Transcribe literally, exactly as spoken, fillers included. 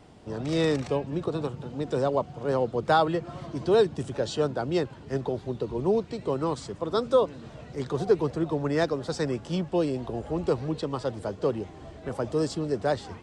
mil cuatrocientos metros de agua, agua potable y toda la electrificación también, en conjunto con U T I, con O C E. Por lo tanto, el concepto de construir comunidad cuando se hace en equipo y en conjunto es mucho más satisfactorio. Me faltó decir un detalle.